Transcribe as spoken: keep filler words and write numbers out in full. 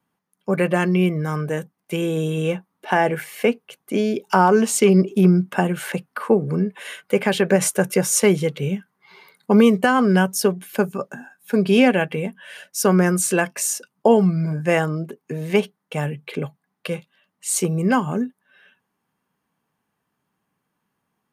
Och det där nynnandet, det är perfekt i all sin imperfektion. Det är kanske bäst att jag säger det. Om inte annat så för, fungerar det som en slags omvänd väckarklockesignal.